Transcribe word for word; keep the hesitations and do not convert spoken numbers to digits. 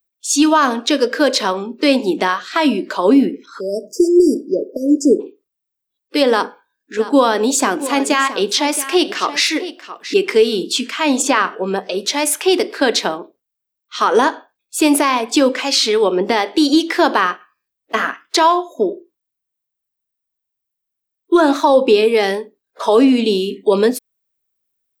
希望这个课程对你的汉语口语和听力有帮助。对了，如果你想参加 H S K 考试，也可以去看一下我们 H S K 的课程。好了，现在就开始我们的第一课吧。打招呼。问候别人，口语里我们